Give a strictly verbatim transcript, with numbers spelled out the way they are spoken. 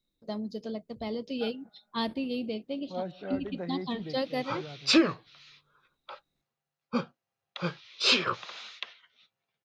होता है, मुझे तो लगता है पहले तो यही आते यही देखते हैं कि फर्स्ट शादी में प्रायोरिटी कितना दहेज ही खर्चा देखते हैं कर रहे सही हैं। बात है।